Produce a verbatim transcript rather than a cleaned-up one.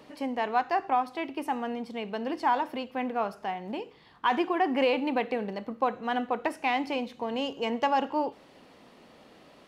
వచ్చిన తర్వాత ప్రాస్టేట్కి సంబంధించిన ఇబ్బందులు చాలా ఫ్రీక్వెంట్గా వస్తాయండి. అది కూడా గ్రేడ్ని బట్టి ఉంటుంది. ఇప్పుడు మనం పొట్ట స్కాన్ చేయించుకొని ఎంతవరకు